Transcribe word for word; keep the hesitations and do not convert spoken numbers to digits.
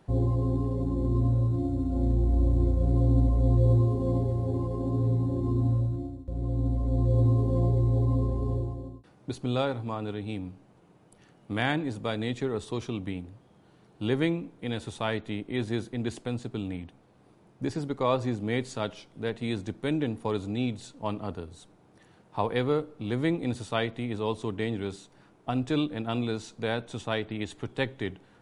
Bismillahirrahmanirrahim. Man is by nature a social being. Living in a society is his indispensable need. This is because he is made such that he is dependent for his needs on others. However, living in society is also dangerous until and unless that society is protected